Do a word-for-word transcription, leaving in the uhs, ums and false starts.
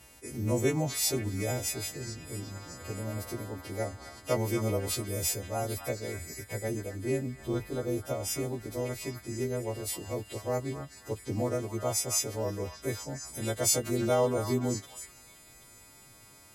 no vemos seguridad, ese es el, el que nos tiene complicado. Estamos viendo la posibilidad de cerrar esta, esta calle también. Tú ves que la calle está vacía porque toda la gente llega a guardar sus autos rápido, por temor a lo que pasa, se roban los espejos. En la casa aquí al lado los vimos